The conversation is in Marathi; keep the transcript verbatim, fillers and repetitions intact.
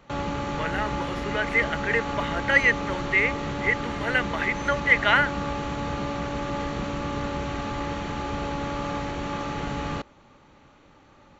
मला महसुलाचे आकडे पाहता येत नव्हते हे तुम्हाला माहित नव्हते का?